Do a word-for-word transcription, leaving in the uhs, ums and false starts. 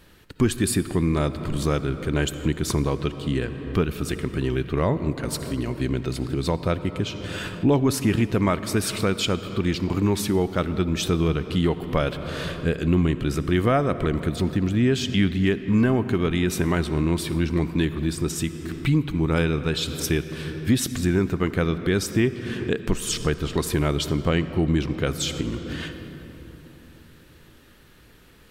Depois de ter sido condenado por usar canais de comunicação da autarquia para fazer campanha eleitoral, um caso que vinha obviamente das últimas autárquicas, logo a seguir Rita Marques, ex-secretária de Estado do Turismo, renunciou ao cargo de administradora que ia ocupar uh, numa empresa privada, a polémica dos últimos dias, e o dia não acabaria sem mais um anúncio. Luís Montenegro disse na S I C que Pinto Moreira deixa de ser vice-presidente da bancada do P S D, uh, por suspeitas relacionadas também com o mesmo caso de Espinho.